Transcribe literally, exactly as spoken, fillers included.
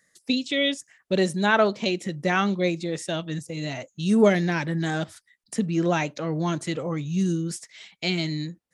features, but it's not okay to downgrade yourself and say that you are not enough to be liked or wanted or used. And